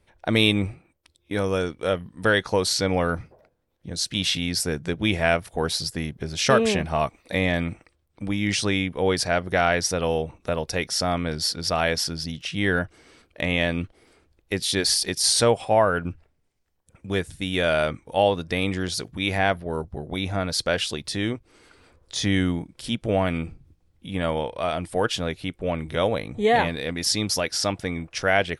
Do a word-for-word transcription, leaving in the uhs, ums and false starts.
I mean, you know, the a very close similar, you know, species that, that we have, of course, is the is a sharp-shinned mm. hawk, and we usually always have guys that'll that'll take some as as I S As each year, and it's just it's so hard with the uh, all the dangers that we have where where we hunt, especially too, to keep one. You know, uh, unfortunately, keep one going. Yeah. And, and it seems like something tragic